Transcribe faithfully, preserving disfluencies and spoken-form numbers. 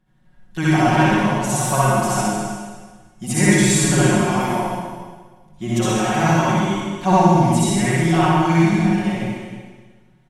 對大家嚟講十分陌生，而且絕少對外開放。現在大家可以透過面前嘅 V R 虛擬眼鏡，